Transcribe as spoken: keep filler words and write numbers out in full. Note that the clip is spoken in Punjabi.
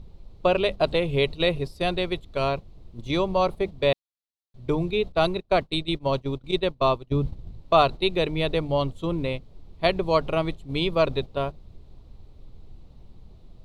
ਉੱਪਰਲੇ ਅਤੇ ਹੇਠਲੇ ਹਿੱਸਿਆਂ ਦੇ ਵਿਚਕਾਰ ਜਿਓਮੌਰਫਿਕ ਬੈਰੀਅਰ ਡੂੰਘੀ ਤੰਗ ਘਾਟੀ ਦੀ ਮੌਜੂਦਗੀ ਦੇ ਬਾਵਜੂਦ ਭਾਰਤੀ ਗਰਮੀਆਂ ਦੇ ਮੌਨਸੂਨ ਨੇ ਹੈੱਡਵਾਟਰਾਂ ਵਿੱਚ ਮੀਂਹ ਵਰ ਦਿੱਤਾ।